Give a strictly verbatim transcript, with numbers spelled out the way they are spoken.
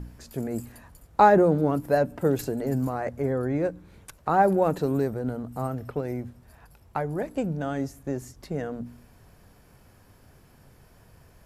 to me, I don't want that person in my area. I want to live in an enclave. I recognize this, Tim,